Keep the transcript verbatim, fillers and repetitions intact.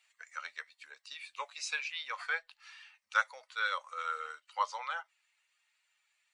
récapitulatif. Donc il s'agit en fait d'un compteur euh, trois en un